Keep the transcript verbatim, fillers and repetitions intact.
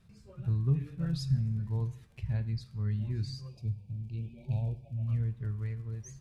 The loafers and golf caddies were used to hanging out near the railways.